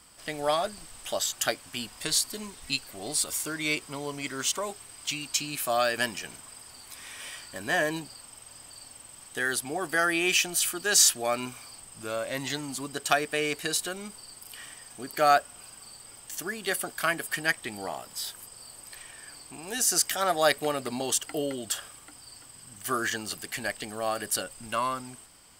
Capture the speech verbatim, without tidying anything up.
rod plus Type B piston equals a thirty-eight millimeter stroke G T five engine. And then there's more variations for this one. The engines with the Type A piston, we've got three different kind of connecting rods. And this is kind of like one of the most old versions of the connecting rod. It's a non